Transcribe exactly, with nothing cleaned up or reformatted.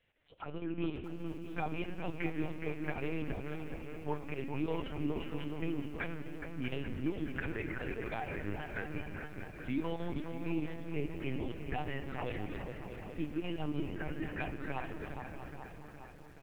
sabiendo que lo declaré, porque Dios lo sustenta y Él nunca deja de caer. Dios viene que nos da el sueño y viene a descansar.